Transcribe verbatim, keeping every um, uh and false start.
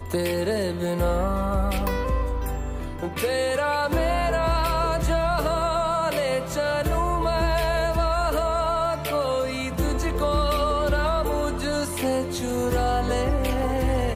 तेरे बिना तेरा मेरा जहां ले चलूं मैं वहां, कोई तुझको ना मुझसे चुरा ले।